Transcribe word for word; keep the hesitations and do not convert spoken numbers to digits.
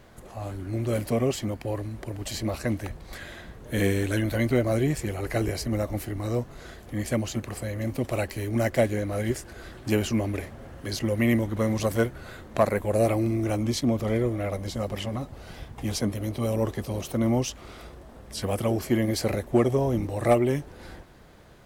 al mundo del toro, sino por, por muchísima gente. Eh, el Ayuntamiento de Madrid, y el alcalde así me lo ha confirmado, iniciamos el procedimiento para que una calle de Madrid lleve su nombre. Es lo mínimo que podemos hacer para recordar a un grandísimo torero, una grandísima persona, y el sentimiento de dolor que todos tenemos se va a traducir en ese recuerdo imborrable